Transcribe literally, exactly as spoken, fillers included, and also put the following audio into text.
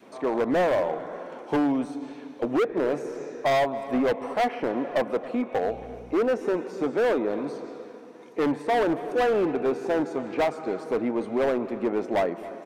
Oscar Romero, whose witness of the oppression of the people, innocent civilians, and so inflamed this sense of justice that he was willing to give his life.